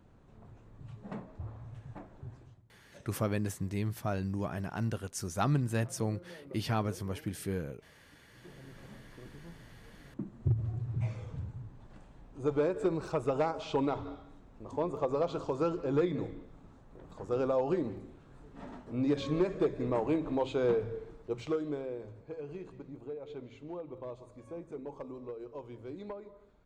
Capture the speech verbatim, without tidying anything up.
Du verwendest in dem Fall nur eine andere Zusammensetzung. Ich habe zum Beispiel für זה בעצם חזרה שונה, נכון? זה חזרה שחוזר אלינו, חוזר אל ההורים. יש נתק עם ההורים, כמו שרב שלוים העריך בדברי השם שמואל בפרשת כי תצא, נאכל לו אבי ואימי.